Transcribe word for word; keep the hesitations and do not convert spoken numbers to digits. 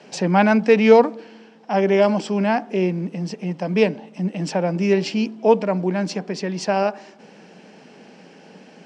Semana anterior agregamos una en, en, en, también en, en Sarandí del G, otra ambulancia especializada